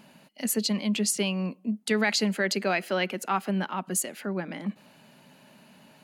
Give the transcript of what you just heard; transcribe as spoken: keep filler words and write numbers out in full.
It's such an interesting direction for it to go. I feel like it's often the opposite for women.